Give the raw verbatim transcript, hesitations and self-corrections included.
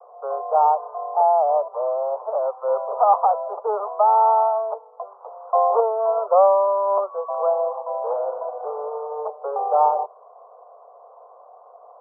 Forgot I never brought to mind. Will old acquaintance be forgot?